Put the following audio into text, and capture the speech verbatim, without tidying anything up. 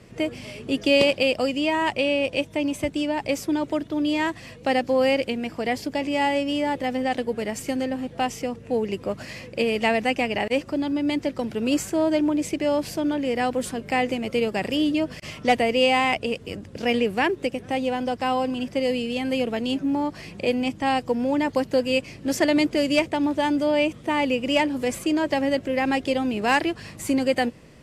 Y que eh, hoy día eh, esta iniciativa es una oportunidad para poder eh, mejorar su calidad de vida a través de la recuperación de los espacios públicos. Eh, la verdad que agradezco enormemente el compromiso del municipio de Osorno, liderado por su alcalde Emeterio Carrillo, la tarea eh, relevante que está llevando a cabo el Ministerio de Vivienda y Urbanismo en esta comuna, puesto que no solamente hoy día estamos dando esta alegría a los vecinos a través del programa Quiero mi barrio, sino que también